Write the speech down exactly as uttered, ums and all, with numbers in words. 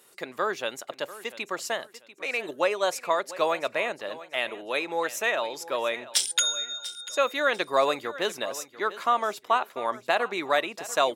conversions up to fifty percent, meaning way less carts going abandoned and way more sales going... So if you're into growing your business, your commerce platform better be ready to sell